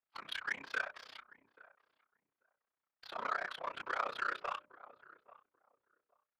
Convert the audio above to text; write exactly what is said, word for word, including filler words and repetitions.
Some screen sets. Sonar X one's browser is the